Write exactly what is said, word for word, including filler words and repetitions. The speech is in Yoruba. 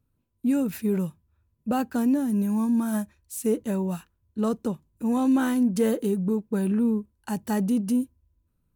yóò fi rọ̀. Bákan náà ni wọ́n máa ń se ẹ̀wà lọ́tọ̀. Wọ́n máa ń jẹ ègbò pẹ̀lú ata díndín.